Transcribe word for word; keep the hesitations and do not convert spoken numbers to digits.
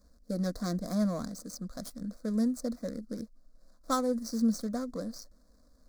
He had no time to analyze this impression, for Lynn said hurriedly, "Father, this is Mister Douglas."